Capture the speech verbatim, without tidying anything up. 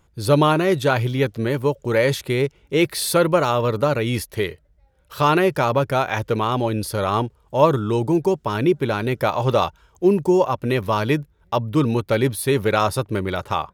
زمانہ جاہلیت میں وہ قریش کے ایک سربرآوردہ رئیس تھے۔ خانہ کعبہ کا اہتمام و انصرام اور لوگوں کو پانی پلانے کا عہدہ ان کو اپنے والد عبد المطلب سے وراثت میں ملا تھا۔